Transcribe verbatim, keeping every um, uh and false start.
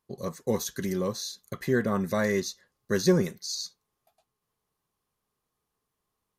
of Os Grilos appeared on Valle's "Brazilians".